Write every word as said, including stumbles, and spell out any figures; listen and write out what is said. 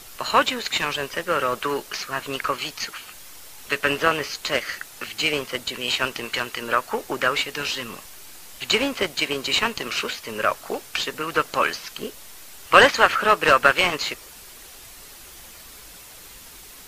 Pochodził z książęcego rodu Sławnikowiców. Wypędzony z Czech w dziewięćset dziewięćdziesiątym piątym roku udał się do Rzymu. W dziewięćset dziewięćdziesiątym szóstym roku przybył do Polski. Bolesław Chrobry, obawiając się